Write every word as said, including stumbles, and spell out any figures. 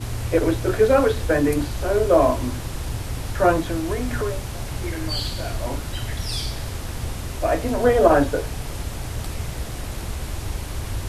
It was because I was spending so long trying to recreate that feeling myself, but I didn't realise that